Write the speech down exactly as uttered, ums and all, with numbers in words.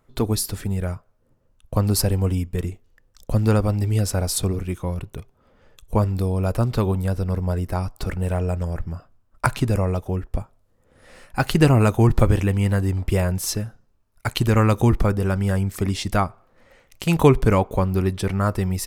Tutto questo finirà, quando saremo liberi, quando la pandemia sarà solo un ricordo, quando la tanto agognata normalità tornerà alla norma. A chi darò la colpa? A chi darò la colpa per le mie inadempienze? A chi darò la colpa della mia infelicità? Chi incolperò quando le giornate mi